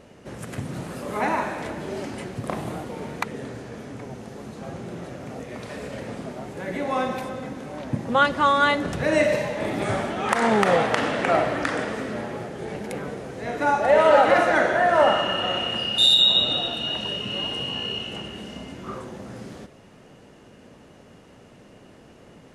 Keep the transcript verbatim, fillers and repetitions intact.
Get one. Come on, Con. Finish. Oh. Stay up top. Yes, sir.